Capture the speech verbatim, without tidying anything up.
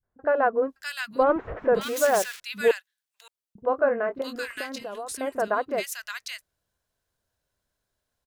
ताका लागून बॉम्ब सर्ती वेळार उपकरणाचें लुकसाण जावप हें सदांचें